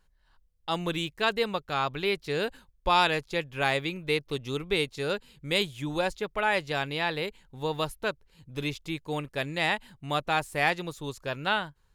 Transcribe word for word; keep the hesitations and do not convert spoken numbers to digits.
अमरीका दे मकाबले च भारत च ड्राइविंग दे तजुर्बे च में यूऐस्स च पढ़ाए जाने आह्‌ले व्यवस्थत द्रिश्टीकोण कन्नै मता सैह्‌ज मसूस करनां।